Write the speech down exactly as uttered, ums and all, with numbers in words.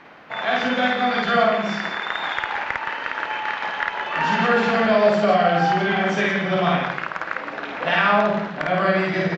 Asher Beck on the drums. When she first joined All Stars, she wouldn't even sing into the mic. Now, whenever I need to get the